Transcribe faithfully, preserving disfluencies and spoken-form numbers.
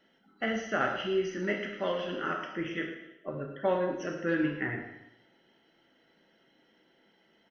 As such, he is the Metropolitan Archbishop of the Province of Birmingham.